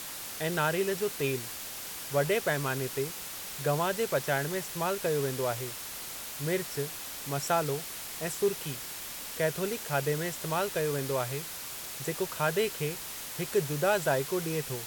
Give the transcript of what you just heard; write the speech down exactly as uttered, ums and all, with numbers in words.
ऐं नारेल जो तेल वॾे पैमाने ते गंवा जे पचाइण में इस्तेमाल कयो वेंदो आहे। मिर्च, मसालो ऐं सुर्की कैथोलिक खाधे में इस्तेमाल कयो वेंदो आहे, जेको खाधे खे हिकु जुदा ज़ाइक़ो ॾिए थो।